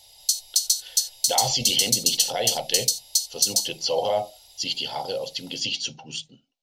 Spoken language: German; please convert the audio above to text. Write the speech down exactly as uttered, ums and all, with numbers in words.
Da sie die Hände nicht frei hatte, versuchte Zora, sich die Haare aus dem Gesicht zu pusten.